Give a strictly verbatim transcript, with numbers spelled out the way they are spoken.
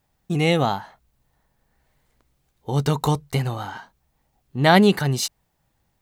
いねえわ。男ってのは何かにし